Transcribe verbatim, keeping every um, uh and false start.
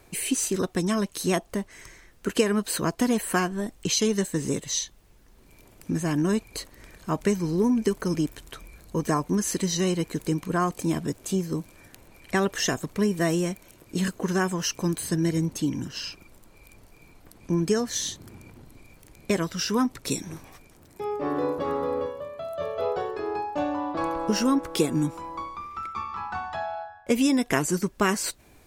Difícil apanhá-la quieta, porque era uma pessoa atarefada e cheia de afazeres. Mas à noite, ao pé do lume de eucalipto ou de alguma cerejeira que o temporal tinha abatido, ela puxava pela ideia e recordava os contos amarantinos. Um deles era o do João Pequeno. O João Pequeno. Havia na casa do Paço